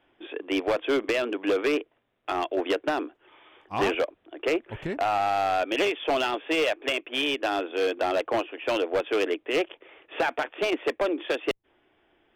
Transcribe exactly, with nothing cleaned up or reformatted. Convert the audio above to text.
des voitures B M W en, au Vietnam, ah. déjà. OK? okay. Euh, mais là, ils se sont lancés à plein pied dans, euh, dans la construction de voitures électriques. Ça appartient, c'est pas une société